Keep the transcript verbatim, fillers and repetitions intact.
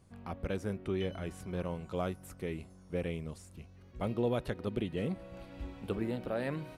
a prezentuje aj smerom k laickej verejnosti. Pán Glovaťak, dobrý deň. Dobrý deň, prajem.